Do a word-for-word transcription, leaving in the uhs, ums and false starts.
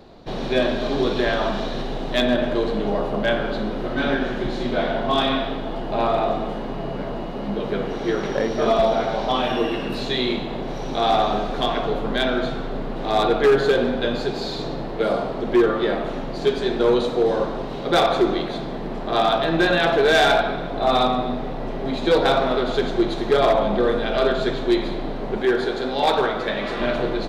then cool it down, and then it goes into our fermenters. And the fermenters you can see back behind, uh, you'll get over here, uh, back behind where you can see uh, conical fermenters. Uh, the beer then sits, well, the beer, yeah, sits in those for about two weeks. Uh, and then after that, um, we still have another six weeks to go, and during that other six weeks, the beer sits in lagering tanks, and that's what this